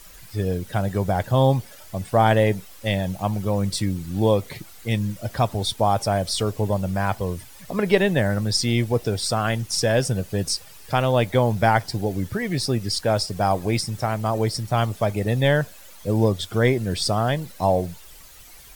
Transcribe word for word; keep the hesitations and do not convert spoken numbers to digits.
to kind of go back home on Friday, and I'm going to look in a couple spots I have circled on the map of, I'm going to get in there and I'm going to see what the sign says, and if it's kind of like going back to what we previously discussed about wasting time, not wasting time. If I get in there, it looks great and there's sign, I'll